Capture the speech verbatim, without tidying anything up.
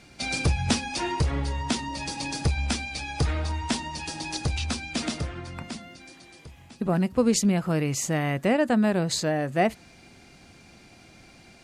Λοιπόν, εκπομπή Σημεία χωρίς τέρατα, μέρος δεύτερο.